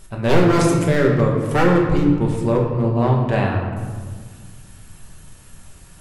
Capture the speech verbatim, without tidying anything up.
And there was the ferry boat full of people floating along down.